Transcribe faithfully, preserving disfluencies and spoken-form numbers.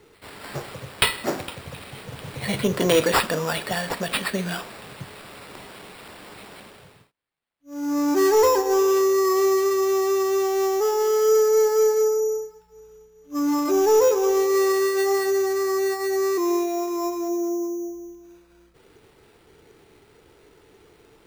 And I think the neighbors are going to like that as much as we will.